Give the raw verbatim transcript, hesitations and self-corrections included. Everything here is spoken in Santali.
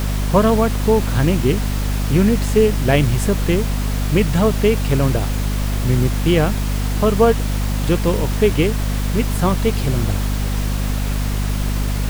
ᱯᱷᱚᱨᱳᱣᱟᱨᱰ ᱠᱚ ᱜᱷᱟᱱᱮᱜᱮ ᱤᱭᱩᱱᱤᱴ ᱥᱮ ᱞᱟᱭᱤᱱ ᱦᱤᱥᱟᱹᱵᱛᱮ ᱢᱤᱫᱫᱷᱟᱣᱛᱮ ᱠᱷᱮᱞᱳᱰᱟ, ᱢᱤᱢᱤᱫ ᱯᱮᱭᱟ ᱯᱷᱚᱨᱳᱣᱟᱨᱰ ᱡᱚᱛᱚ ᱚᱠᱛᱮ ᱜᱮ ᱢᱤᱫ ᱥᱟᱣᱛᱮ ᱠᱷᱮᱞᱳᱰᱟ ᱾